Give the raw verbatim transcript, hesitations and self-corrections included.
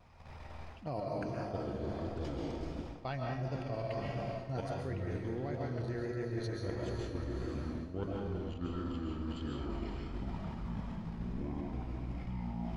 Oh, bang on with the parking. That's pretty good. We're right on the zero zero zero. Right on the zero zero zero.